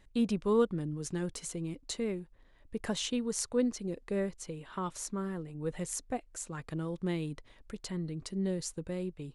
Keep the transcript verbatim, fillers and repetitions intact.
Edie Boardman was noticing it too, because she was squinting at Gertie, half smiling, with her specs like an old maid, pretending to nurse the baby.